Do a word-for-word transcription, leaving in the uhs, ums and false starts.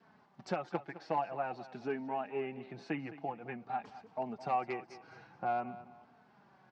The telescopic sight allows us to zoom right in. You can see your point of impact on the target. Um,